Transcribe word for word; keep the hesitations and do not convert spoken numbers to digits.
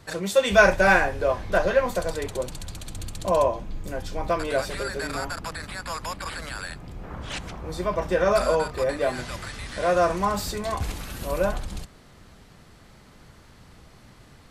Mi sto divertendo. Dai, togliamo sta casa di qua. Oh, no, cinquantamila settanta. Come si fa a partire? Radar? Oh, ok, andiamo. Radar massimo. Olè.